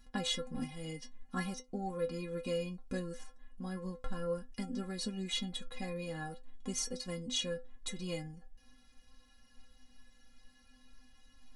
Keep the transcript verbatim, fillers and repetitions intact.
I shook my head. I had already regained both my willpower and the resolution to carry out this adventure to the end.